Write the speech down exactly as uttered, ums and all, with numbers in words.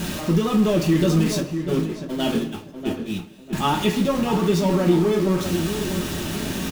But the eleven dollars tier doesn't make sense. eleven, fifteen. Uh, if you don't know about this already, the way it works,